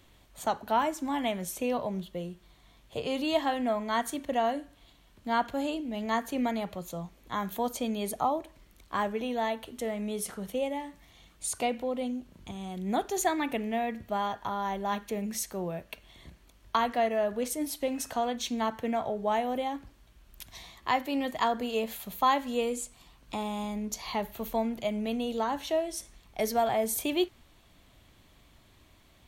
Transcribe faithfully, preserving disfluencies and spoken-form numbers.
Sup guys, my name is Teo Ormsby. He uri e hau no Ngāti Porou, Ngāpuhi me Ngāti Maniapoto. I'm fourteen years old. I really like doing musical theatre, skateboarding, and not to sound like a nerd, but I like doing schoolwork. I go to Western Springs College, Ngāpuna o Waiorea. I've been with L B F for five years and have performed in many live shows as well as T V.